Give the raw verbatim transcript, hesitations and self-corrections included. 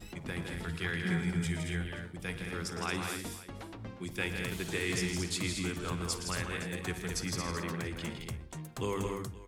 We thank you for Gary Gilliam Junior We thank you for his life. We thank you for the days in which he's lived on this planet and the difference he's already making. Lord, Lord,